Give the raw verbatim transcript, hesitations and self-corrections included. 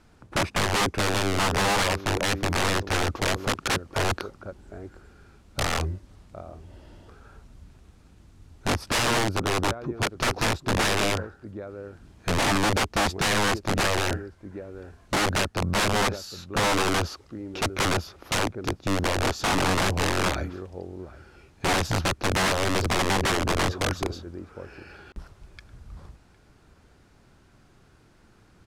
Driven mother off of affidavit to a twelve foot cut bank. Cut bank. Um, um, the stallions are going to be put too close together. together. And when we get these stallions together, together, you got the biggest, screamingest, kickingest fight that you've ever seen in your whole life. Your whole life. And this is what the diamond is going to do to these horses.